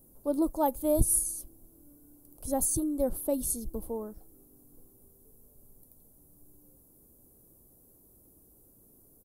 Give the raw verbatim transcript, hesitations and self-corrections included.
would look like this, because I've seen their faces before.